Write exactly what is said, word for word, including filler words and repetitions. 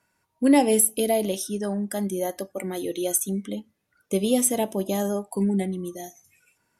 Una vez era elegido un candidato por mayoría simple, debía ser apoyado con unanimidad.